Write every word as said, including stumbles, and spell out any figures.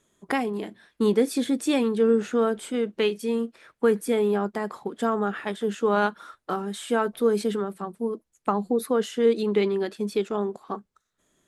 概念。你的其实建议就是说，去北京会建议要戴口罩吗？还是说，呃，需要做一些什么防护防护措施，应对那个天气状况？